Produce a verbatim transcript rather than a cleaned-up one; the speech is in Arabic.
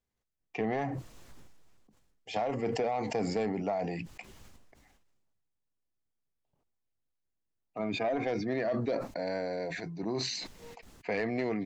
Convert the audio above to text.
كيمياء. مش عارف بتقرا انت ازاي بالله عليك. انا مش عارف يا زميلي ابدا آه في الدروس، فاهمني؟